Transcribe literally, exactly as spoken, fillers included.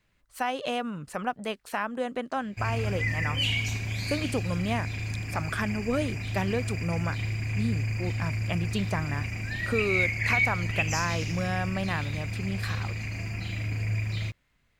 ไซส์ M สำหรับเด็กสามเดือนเป็นต้นไปอะไรอย่างเงี้ยเนาะซึ่งอีจุกนมเนี่ยสำคัญนะเว้ยการเลือกจุกนมอ่ะนี่พูดอ่ะอันนี้จริงจังนะคือถ้าจำกันได้เมื่อไม่นานมานี้ที่มีข่าว